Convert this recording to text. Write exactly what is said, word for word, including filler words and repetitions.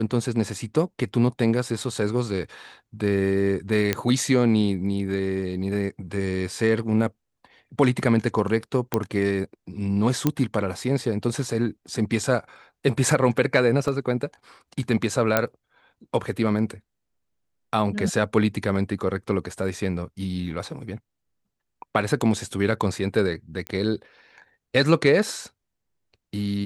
Entonces necesito que tú no tengas esos sesgos de, de, de juicio ni, ni de, ni de, de ser una políticamente correcto porque no es útil para la ciencia. Entonces él se empieza, empieza a romper cadenas, ¿haz de cuenta? Y te empieza a hablar objetivamente, aunque sea políticamente incorrecto lo que está diciendo, y lo hace muy bien. Parece como si estuviera consciente de, de que él es lo que es y,